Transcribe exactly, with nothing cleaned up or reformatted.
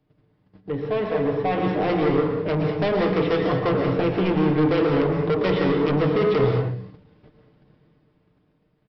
The size of the Sun is ideal and its prime location of course is likely to be redeveloped potentially in the future.